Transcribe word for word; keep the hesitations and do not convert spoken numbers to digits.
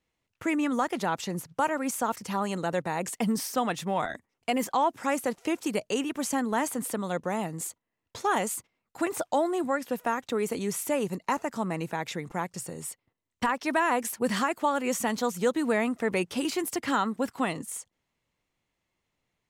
premium luggage options, buttery soft Italian leather bags, and so much more. And is all priced at fifty to eighty percent less than similar brands. Plus, Quince only works with factories that use safe and ethical manufacturing practices. Pack your bags with high-quality essentials you'll be wearing for vacations to come with Quince.